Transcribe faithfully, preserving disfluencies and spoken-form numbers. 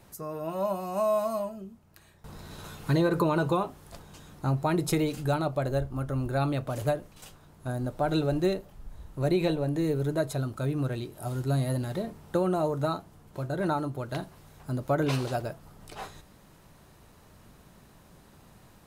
அனைவருக்கும் வணக்கம். நான் பாண்டிச்சேரி கானா பாடகர் மற்றும் கிராமிய பாடகர். இந்த பாடல் வந்து வரிகள் வந்து விருதாச்சலம் கவிமுரளி அவர் தான் எழுதினார். டோனு அவர் தான் போட்டார், நானும் போட்டேன். அந்த பாடல் உங்களுக்காக.